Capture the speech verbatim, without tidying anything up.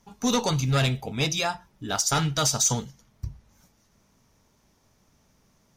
pudo continuar en comedia "La santa sazón".